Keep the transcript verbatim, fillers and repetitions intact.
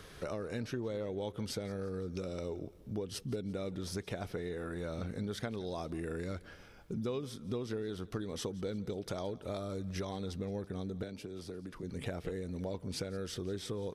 Our entryway, our welcome center, the what's been dubbed as the cafe area, and just kind of the lobby area. Those those areas have pretty much all been built out. Uh, John has been working on the benches there between the cafe and the welcome center, so they still